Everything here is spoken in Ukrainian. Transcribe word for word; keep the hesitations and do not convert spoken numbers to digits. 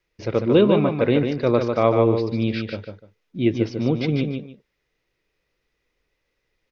Зрадлива материнська ласкава усмішка і засмучені